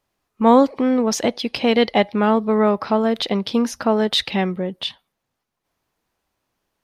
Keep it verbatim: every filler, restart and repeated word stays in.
Moulton was educated at Marlborough College and King's College, Cambridge.